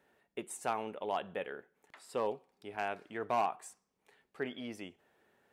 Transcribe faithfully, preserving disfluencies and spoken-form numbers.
it sounds a lot better. So you have your box. Pretty easy.